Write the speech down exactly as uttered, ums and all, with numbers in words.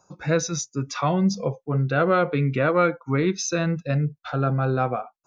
passes the towns of Bundarra, Bingara, Gravesend and Palomalava.